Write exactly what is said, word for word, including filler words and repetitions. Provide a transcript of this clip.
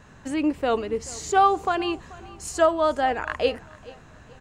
Amazing film. It is so funny, so well done. I